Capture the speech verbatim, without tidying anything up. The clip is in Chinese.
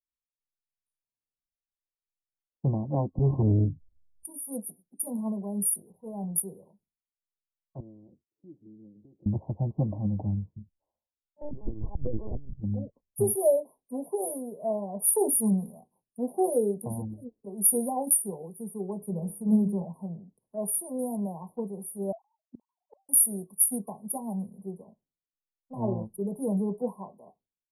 是吗？那之前就是健康的关系会让你自由。呃，具体一点，就怎么才算健康的关系？嗯，就是他不会，嗯，就是不会呃束缚你，不会就是哦，对你有一些要求，就是我只能是那种很呃负面的，或者是去去绑架你这种，那我哦，觉得这种就是不好的。